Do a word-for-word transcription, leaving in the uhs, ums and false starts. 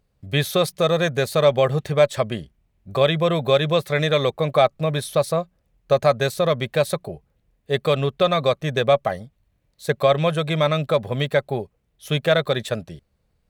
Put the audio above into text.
ବିଶ୍ୱସ୍ତରରେ ଦେଶର ବଢୁଥିବା ଛବି, ଗରିବରୁ ଗରିବ ଶ୍ରେଣୀର ଲୋକଙ୍କ ଆତ୍ମବିଶ୍ୱାସ ତଥା ଦେଶର ବିକାଶକୁ ଏକ ନୂତନ ଗତି ଦେବାପାଇଁ ସେ କର୍ମଯୋଗୀମାନଙ୍କ ଭୂମିକାକୁ ସ୍ୱୀକାର କରିଛନ୍ତି ।